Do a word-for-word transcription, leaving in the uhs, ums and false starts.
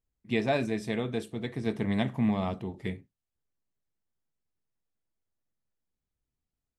Empieza desde cero después de que se termina el comodato, ¿o qué?